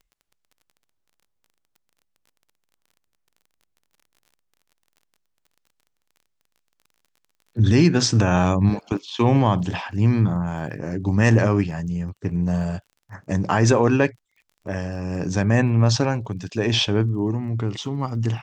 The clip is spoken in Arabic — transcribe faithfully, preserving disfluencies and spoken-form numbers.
ليه بس؟ ده ام كلثوم وعبد الحليم آه، جمال قوي يعني. يمكن آه، أنا عايز اقول لك، آه، زمان مثلا كنت تلاقي الشباب بيقولوا ام كلثوم وعبد